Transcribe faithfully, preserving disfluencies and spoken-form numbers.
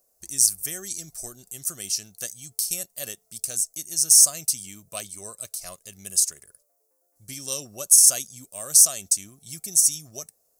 is very important information that you can't edit because it is assigned to you by your account administrator. Below what site you are assigned to, you can see what